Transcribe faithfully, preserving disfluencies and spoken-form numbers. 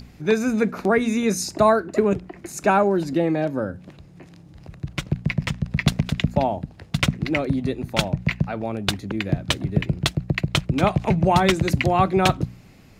This is the craziest start to a Skywars game ever. Fall. No, you didn't fall. I wanted you to do that, but you didn't. No, why is this block not...